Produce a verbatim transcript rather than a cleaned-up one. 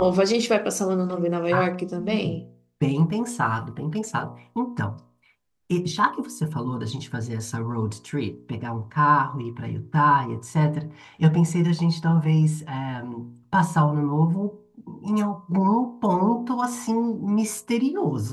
A gente vai passar o ano novo em Nova Ah, York também? bem pensado, bem pensado. Então, e já que você falou da gente fazer essa road trip, pegar um carro, ir para Utah e etcétera, eu pensei da gente talvez eh, passar o ano novo em algum ponto assim misterioso.